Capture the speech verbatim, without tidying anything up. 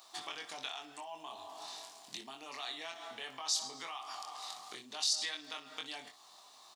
kepada keadaan normal di mana rakyat bebas bergerak, perindustrian dan perniagaan